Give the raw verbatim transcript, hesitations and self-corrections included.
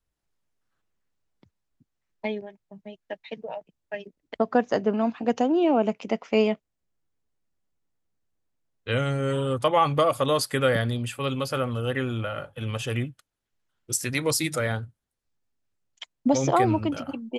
ايوه انا فاهمك. طب حلو قوي، كويس. فكرت تقدم لهم حاجة تانية ولا كده كفاية؟ آه طبعا بقى خلاص كده يعني مش فاضل مثلا غير ال- المشاريب، بس دي بسيطة يعني. بس اه ممكن ممكن تجيب